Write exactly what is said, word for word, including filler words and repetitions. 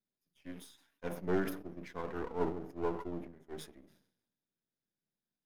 institutes have merged with each other or with local universities.